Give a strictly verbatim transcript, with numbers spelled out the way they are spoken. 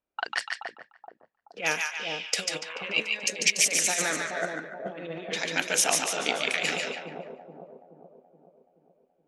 Yeah, yeah, totally. It's interesting 'cause I remember when you were talking about the self-love, you were like,